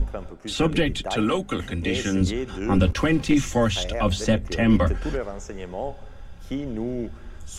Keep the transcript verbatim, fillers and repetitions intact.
subject to local conditions, on the twenty-first of September.